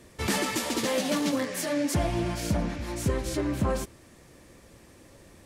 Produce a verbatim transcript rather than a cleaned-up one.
Playing with temptation, searching for